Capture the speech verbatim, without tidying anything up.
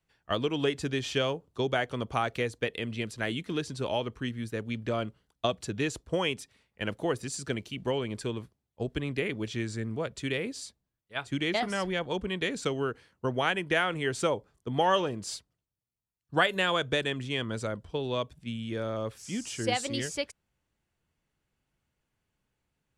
are a little late to this show, go back on the podcast, BetMGM Tonight. You can listen to all the previews that we've done up to this point. And, of course, this is going to keep rolling until the opening day, which is in, what, two days? Yeah. Two days yes. from now, we have opening day. So we're, we're winding down here. So the Marlins, right now at BetMGM, as I pull up the uh, futures seventy-six here.